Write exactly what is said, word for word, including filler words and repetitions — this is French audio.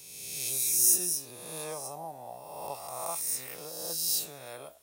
Je suis vraiment actuel.